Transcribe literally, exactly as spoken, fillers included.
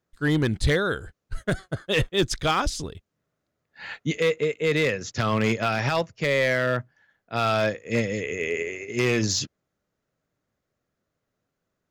scream in terror. It's costly. It, it, it is, Tony. Uh, healthcare uh, is